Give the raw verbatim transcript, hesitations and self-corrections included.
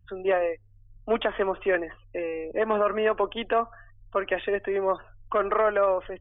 es un día de muchas emociones. Eh, hemos dormido poquito porque ayer estuvimos con Rolo